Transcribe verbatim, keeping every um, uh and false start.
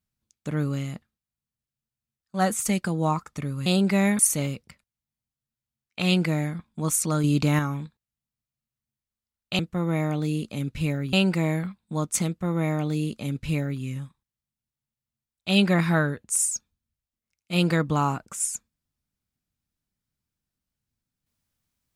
through it. Let's take a walk through it. Anger, sick. Anger will slow you down. Temporarily impair you. Anger will temporarily impair you. Anger hurts. Anger blocks.